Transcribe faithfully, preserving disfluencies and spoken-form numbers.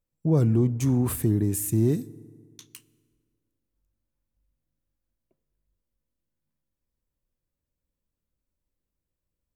wà lójú fèrèsé.